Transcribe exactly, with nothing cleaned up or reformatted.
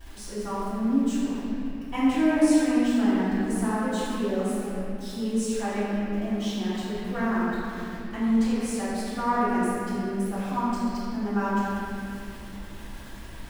is often mutual. Entering a strange land, the savage feels he is treading enchanted ground, and he takes steps to guard against the demons that haunt it and the mountain.